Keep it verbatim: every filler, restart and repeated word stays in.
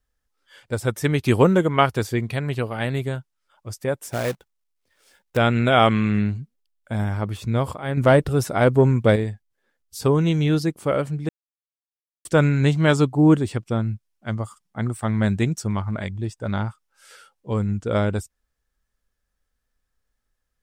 Das hat ziemlich die Runde gemacht, deswegen kennen mich auch einige aus der Zeit. Dann ähm, äh, habe ich noch ein weiteres Album bei Sony Music veröffentlicht. Dann nicht mehr so gut. Ich habe dann einfach angefangen, mein Ding zu machen eigentlich danach. Und äh, das